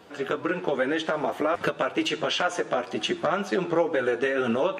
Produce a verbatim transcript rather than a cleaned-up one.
Că Brâncovenești am aflat că participă șase participanți în probele de înot.